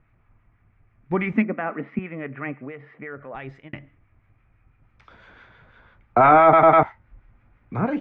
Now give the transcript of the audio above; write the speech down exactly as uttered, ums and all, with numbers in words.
What do you think about receiving a drink with spherical ice in it? Uh, not a